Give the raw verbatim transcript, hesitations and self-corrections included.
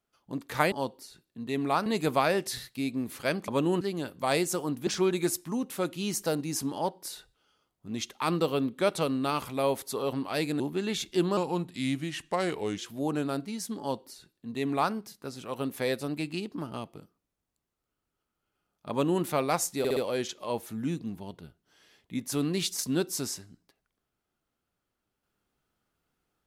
und kein Ort, in dem Lande Gewalt gegen Fremdlinge, aber nun Weise und schuldiges Blut vergießt an diesem Ort und nicht anderen Göttern nachlauft zu eurem eigenen, so will ich immer und ewig bei euch wohnen an diesem Ort, in dem Land, das ich euren Vätern gegeben habe. Aber nun verlasst ihr euch auf Lügenworte, die zu nichts Nütze sind.